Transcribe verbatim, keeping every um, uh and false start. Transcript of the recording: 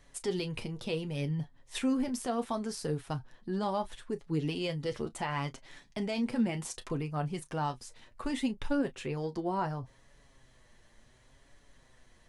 Mister Lincoln came in, threw himself on the sofa, laughed with Willie and little Tad, and then commenced pulling on his gloves, quoting poetry all the while.